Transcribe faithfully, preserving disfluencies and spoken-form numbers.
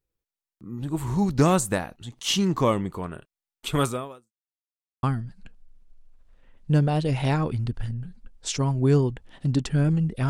میگفت who does that؟ کی این کار میکنه؟ که مثلا No matter how independent, strong-willed and determined our